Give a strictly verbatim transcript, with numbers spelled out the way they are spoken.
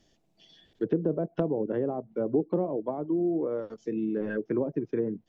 بتبدا بقى تتابعه، ده هيلعب بكره او بعده في ال- في الوقت الفلاني.